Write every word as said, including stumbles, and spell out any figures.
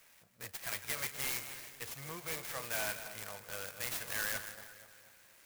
it's kind of gimmicky. It's moving from that, you know, uh, nascent area.